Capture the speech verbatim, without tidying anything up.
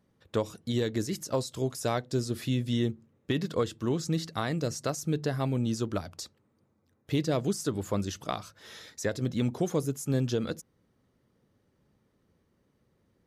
Doch ihr Gesichtsausdruck sagte so viel wie: Bildet euch bloß nicht ein, dass das mit der Harmonie so bleibt. Peter wusste, wovon sie sprach. Sie hatte mit ihrem Co-Vorsitzenden Cem Özdemir